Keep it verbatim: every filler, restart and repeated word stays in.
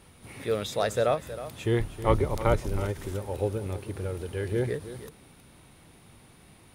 If you want to slice that off? Sure. I'll, get, I'll pass you the knife because I'll hold it and I'll keep it out of the dirt here. Good.